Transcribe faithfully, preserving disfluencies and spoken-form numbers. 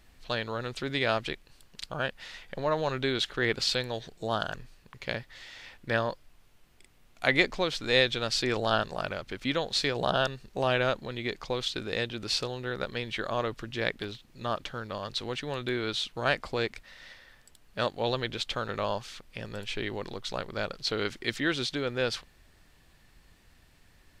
plane running through the object. Alright, and what I want to do is create a single line. Okay, now I get close to the edge and I see a line light up. If you don't see a line light up when you get close to the edge of the cylinder, that means your auto project is not turned on. So what you want to do is right click. Well, let me just turn it off and then show you what it looks like without it. So if, if yours is doing this,